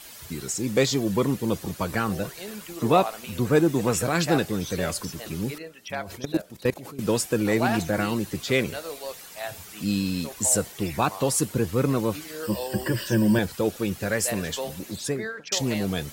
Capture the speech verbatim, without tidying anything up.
и беше обърнато на пропаганда. Това доведе до възраждането на италианското кино. В него потекоха и доста леви либерални течения. И за това то се превърна в такъв феномен, в толкова интересно нещо, от целия момент.